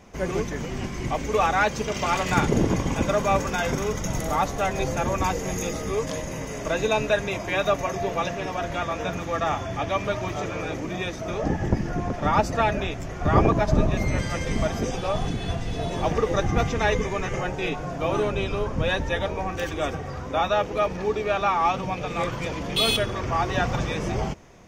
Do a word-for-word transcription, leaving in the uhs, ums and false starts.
అప్పుడు అరాచక పాలన చంద్రబాబు నాయుడు రాష్ట్రాన్ని సర్వనాశనం చేస్తూ ప్రజలందరినీ పేద బడుగు బలహీన వర్గాలందరినీ కూడా అగమ్య గోచరానికి గురి చేస్తూ రాష్ట్రాన్ని రామకష్టం చేసినటువంటి పరిస్థితిలో అప్పుడు ప్రతిపక్ష నాయకుడు ఉన్నటువంటి గౌరవనీయులు వైఎస్ జగన్మోహన్ రెడ్డి గారు దాదాపుగా మూడు వేల ఆరు వందల నలభై ఎనిమిది కిలోమీటర్ల పాదయాత్ర చేసి